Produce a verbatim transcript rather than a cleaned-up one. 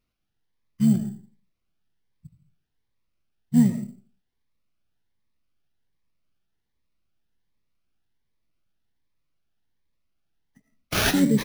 はい。はい。そうです